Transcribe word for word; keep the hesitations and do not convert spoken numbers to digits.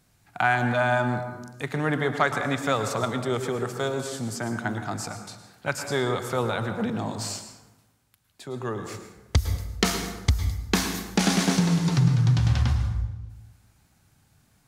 And um, it can really be applied to any fill. So let me do a few other fills using the same kind of concept. Let's do a fill that everybody knows, to a groove.